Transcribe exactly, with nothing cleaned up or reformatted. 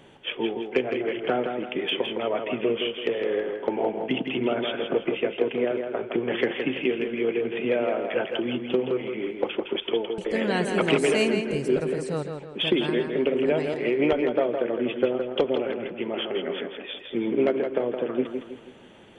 su plena libertad y que son abatidos eh, como víctimas propiciatorias ante un ejercicio de violencia gratuito y, por supuesto... Eh, las inocentes, primera, profesor. Sí, en realidad, en un atentado terrorista todas las víctimas son inocentes. Un atentado terrorista...